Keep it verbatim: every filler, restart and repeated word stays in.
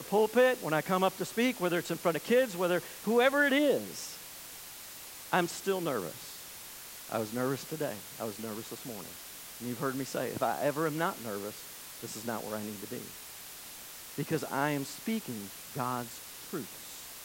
the pulpit, when I come up to speak, whether it's in front of kids, whether whoever it is, I'm still nervous. I was nervous today. I was nervous this morning. And you've heard me say, if I ever am not nervous, this is not where I need to be. Because I am speaking God's truth.